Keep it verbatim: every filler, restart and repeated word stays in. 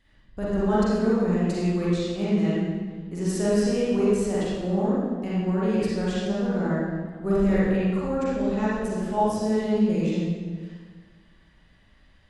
But the want of real gratitude which, in them, is associated with such warm and wordy expressions of regard, with their incorrigible habits of falsehood and evasion,